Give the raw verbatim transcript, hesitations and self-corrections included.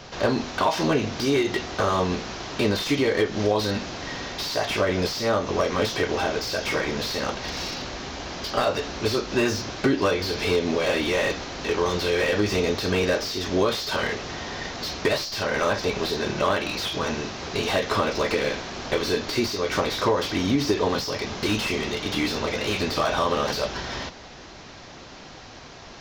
And often when he did, um, in the studio, it wasn't saturating the sound the way most people have it saturating the sound. Uh, there's, there's bootlegs of him where, yeah, it runs over everything, and to me that's his worst tone. His best tone, I think, was in the nineties, when he had kind of like a, it was a T C Electronics chorus, but he used it almost like a D-tune that you'd use on like an eventide harmonizer.